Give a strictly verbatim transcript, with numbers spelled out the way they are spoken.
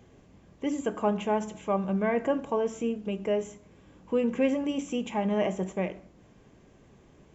this is a contrast from American policy makers who increasingly see China as a threat